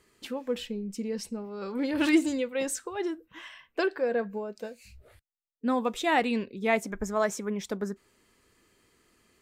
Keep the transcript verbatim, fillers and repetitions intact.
Чего больше интересного у меня в жизни не происходит, только работа. Ну, вообще, Арин, я тебя позвала сегодня, чтобы